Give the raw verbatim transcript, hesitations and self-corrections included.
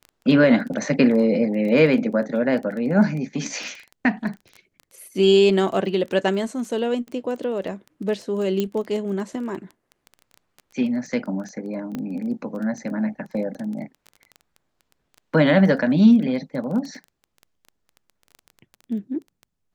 Y bueno, pasa que el bebé, el bebé veinticuatro horas de corrido es difícil. Sí, no, horrible, pero también son solo veinticuatro horas versus el hipo que es una semana. Sí, no sé cómo sería un- el hipo por una semana, está feo también. Bueno, ahora me toca a mí leerte a vos. Ujú.